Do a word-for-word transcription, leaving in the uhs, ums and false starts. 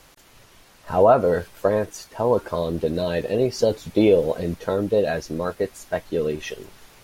However, France Telecom denied any such deal and termed it as market speculation.